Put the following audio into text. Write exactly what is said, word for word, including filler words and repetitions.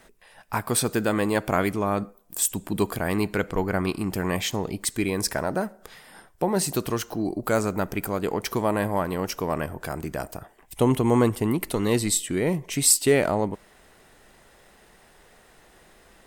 Ako sa teda menia pravidlá vstupu do krajiny pre programy International Experience Canada? Poďme si to trošku ukázať na príklade očkovaného a neočkovaného kandidáta. V tomto momente nikto nezisťuje, či ste alebo